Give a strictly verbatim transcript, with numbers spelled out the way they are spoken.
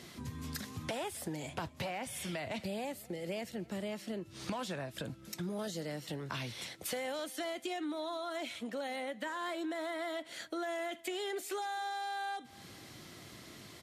Pesme? Pa pesme. Pesme, refren, pa refren. Može refren? Može refren. Ajde. Ceo svet je moj, gledaj me, letim slob.